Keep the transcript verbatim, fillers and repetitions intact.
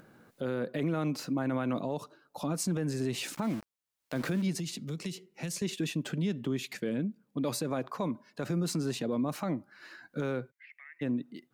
Äh, England, meiner Meinung nach auch. Kroatien, wenn sie sich fangen, dann können die sich wirklich hässlich durch ein Turnier durchquälen und auch sehr weit kommen. Dafür müssen sie sich aber mal fangen. Äh, Spanien,